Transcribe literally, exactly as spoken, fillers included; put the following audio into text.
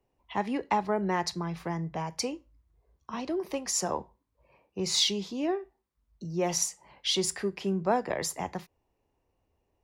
Have you ever met my friend Betty? I don't think so. Is she here? Yes, she's cooking burgers at the